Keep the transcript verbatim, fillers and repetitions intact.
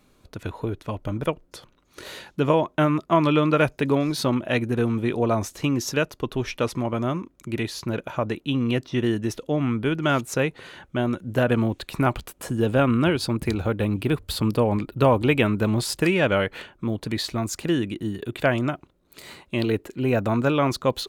för skjutvapenbrott. Det var en annorlunda rättegång som ägde rum vid Ålands tingsrätt på torsdagsmorgonen. Grissner hade inget juridiskt ombud med sig, men däremot knappt tio vänner som tillhör den grupp som dagligen demonstrerar mot Rysslands krig i Ukraina. Enligt ledande landskaps-